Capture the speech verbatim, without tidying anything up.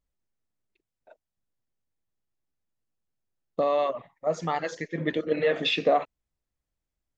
اه، بسمع ناس كتير بتقول ان هي في الشتاء احسن.